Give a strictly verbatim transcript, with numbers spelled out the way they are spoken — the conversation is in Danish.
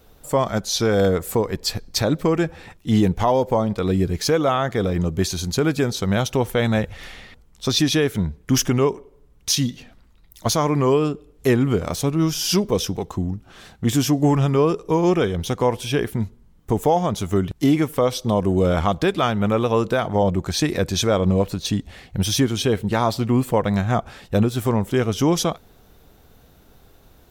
for at uh, få et tal på det i en PowerPoint eller i et Excel-ark eller i noget Business Intelligence, som jeg er stor fan af. Så siger chefen, du skal nå ti, og så har du nået elleve, og så er du jo super, super cool. Hvis du skulle have nået otte, jamen, så går du til chefen på forhånd selvfølgelig. Ikke først, når du uh, har deadline, men allerede der, hvor du kan se, at det er svært at nå op til ti. Jamen, så siger du til chefen, jeg har så lidt udfordringer her. Jeg er nødt til at få nogle flere ressourcer.